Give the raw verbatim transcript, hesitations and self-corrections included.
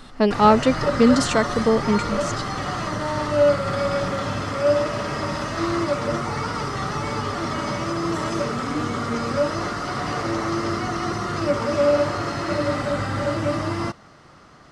An object of indestructible interest.